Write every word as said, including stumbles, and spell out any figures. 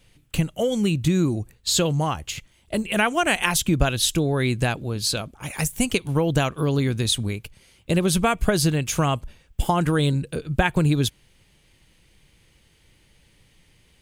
can only do so much. And and I want to ask you about a story that was, uh, I, I think it rolled out earlier this week, and it was about President Trump pondering uh, back when he was